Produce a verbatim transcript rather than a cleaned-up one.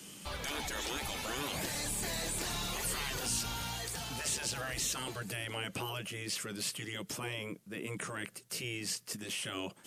Doctor Michael Brown. This is a very somber day. My apologies for the studio playing the incorrect tease to this show.